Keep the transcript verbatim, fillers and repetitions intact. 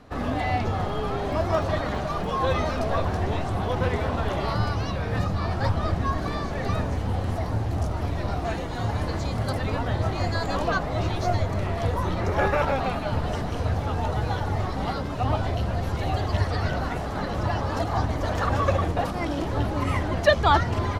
ちょっと待って。